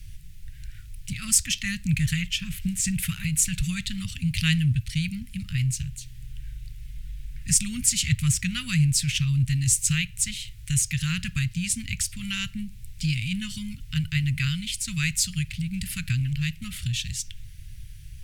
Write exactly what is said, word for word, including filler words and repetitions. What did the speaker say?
Die ausgestellten Gerätschaften sind vereinzelt heute noch in kleinen Betrieben im Einsatz. Es lohnt sich, etwas genauer hinzuschauen, denn es zeigt sich, dass gerade bei diesen Exponaten die Erinnerung an eine gar nicht so weit zurückliegende Vergangenheit noch frisch ist.